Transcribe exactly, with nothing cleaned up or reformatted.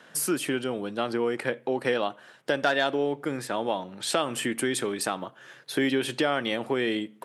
四区的这种文章就 OK OK 了，但大家都更想往上去追求一下嘛，所以就是第二年会